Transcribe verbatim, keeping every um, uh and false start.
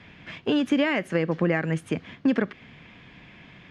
и не теряет своей популярности. Не проп...